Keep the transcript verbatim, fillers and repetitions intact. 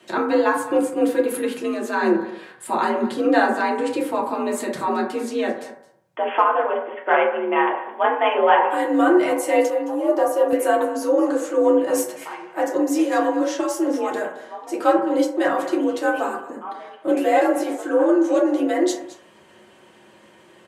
am belastendsten für die Flüchtlinge seien. Vor allem Kinder seien durch die Vorkommnisse traumatisiert. Ein Mann erzählte mir, dass er mit seinem Sohn geflohen ist, als um sie herum geschossen wurde. Sie konnten nicht mehr auf die Mutter warten. Und während sie flohen, wurden die Menschen